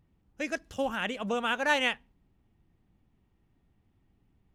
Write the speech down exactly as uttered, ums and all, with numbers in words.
เฮ้ยก็โทรหาดิเอาเบอร์มาก็ได้เนี่ย